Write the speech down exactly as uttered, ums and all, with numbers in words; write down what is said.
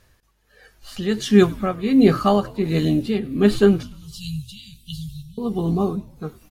Следстви управленийӗ халӑх телелӗнче, мессенджерсенче пӗсӗрсе тӑллӑ пулма ыйтнӑ.